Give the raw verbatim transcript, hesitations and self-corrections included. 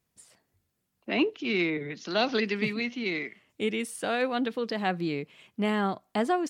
Thank you. It's lovely to be with you. It is so wonderful to have you. Now, as I was